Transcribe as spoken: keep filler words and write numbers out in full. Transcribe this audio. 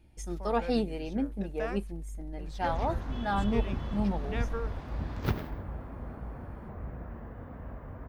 سنطروح يدري من تنقاويت نسن الكاغط نا نومغوز